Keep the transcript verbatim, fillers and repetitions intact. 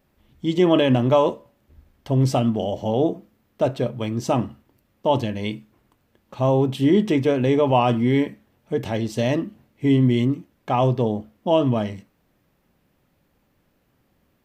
以致我哋能夠同神和好，得着永生。多謝你，求主藉着你嘅話語去提醒、勸勉、教導、安慰。